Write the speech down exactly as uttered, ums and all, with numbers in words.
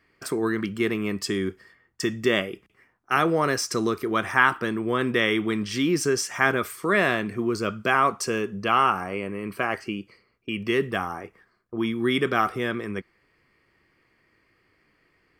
That's what we're going to be getting into today. I want us to look at what happened one day when Jesus had a friend who was about to die, and in fact, he, he did die. We read about him in the